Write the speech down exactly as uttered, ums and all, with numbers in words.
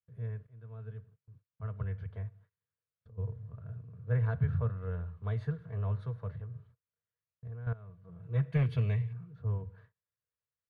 இந்த மாதிரி படம் பண்ணிகிட்ருக்கேன். So very happy for my self and also for him. ஏன்னா நேற்று சொன்னேன். ஸோ